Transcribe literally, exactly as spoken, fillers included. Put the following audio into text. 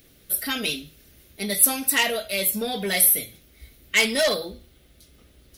Coming, and the song title is More Blessing. I know